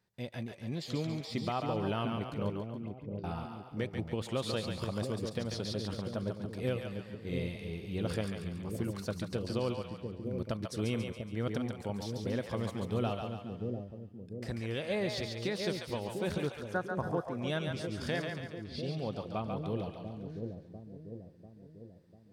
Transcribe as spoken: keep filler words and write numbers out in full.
אין לי שום סיבה בעולם לקנות מקבוק פרו שלוש עשרה עם חמש מאות ושתים עשרה שיש לכם את המקבוק אייר, יהיה לכם אפילו קצת יותר זול עם אותם ביצועים, ואם אתם כבר ב-אלף וחמש מאות דולר, כנראה שכסף כבר הופך להיות קצת פחות עניין בשבילכם, שימו עוד ארבע מאות דולר.